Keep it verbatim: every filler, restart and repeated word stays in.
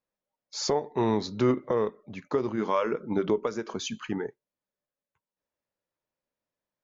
cent onze deux un du code rural ne doit pas être supprimé.